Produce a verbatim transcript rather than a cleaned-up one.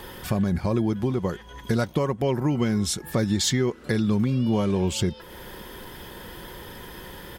Fama en Hollywood Boulevard. El actor Paul Reubens falleció el domingo a los